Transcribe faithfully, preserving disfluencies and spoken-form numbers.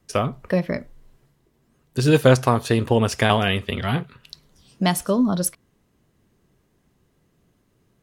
Start? Go for it. This is the first time I've seen Paul Mescal or anything, right? Mescal, I'll just...